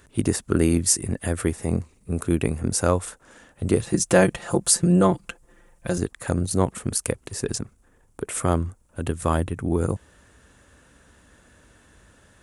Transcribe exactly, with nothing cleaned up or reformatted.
He disbelieves in everything, including himself, and yet his doubt helps him not, as it comes not from skepticism, but from a divided will.